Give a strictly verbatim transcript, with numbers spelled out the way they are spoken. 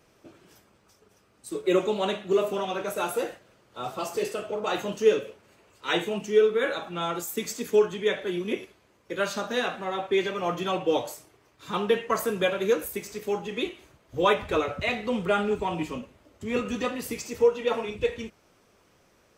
So এরকম অনেকগুলো phone আমাদের কাছে আছে। ফার্স্টে স্টার্ট করবো আইফোন টুয়েলভ। আইফোন টুয়েলভ এর আপনার সিক্সটি ফোর জিবি একটা ইউনিট, এটার সাথে আপনারা পেয়ে যাবেন original box, hundred percent battery health, sixty four GB white colour, একদম ব্র্যান্ড নিউ কন্ডিশন। টুয়েলভ যদি আপনি সিক্সটি ফোর জিবি এখন ইনটেক